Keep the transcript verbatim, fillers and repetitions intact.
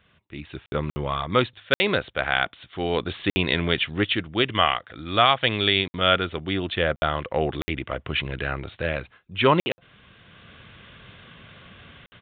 piece of film noir, most famous perhaps for the scene in which Richard Widmark laughingly murders a wheelchair-bound old lady by pushing her down the stairs. Johnny